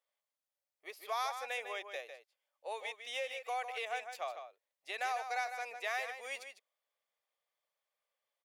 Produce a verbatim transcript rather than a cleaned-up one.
विश्वास नहीं होइत अछि। ओ वित्तीय रिकॉर्ड एहन छल जेना ओकरा संग जानबूझि